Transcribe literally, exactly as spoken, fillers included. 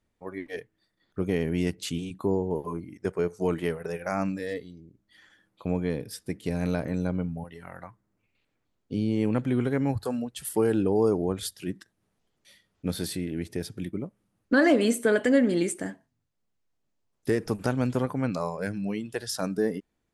porque creo que vi de chico y después volví a ver de grande y como que se te queda en la, en la memoria, ¿verdad? Y una película que me gustó mucho fue El Lobo de Wall Street. No sé si viste esa película. No la he visto, la tengo en mi lista. Te totalmente recomendado. Es muy interesante